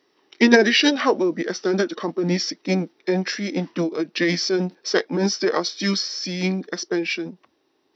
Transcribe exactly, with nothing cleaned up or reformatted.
In addition, help will be extended to companies seeking entry into adjacent segments that are still seeing expansion.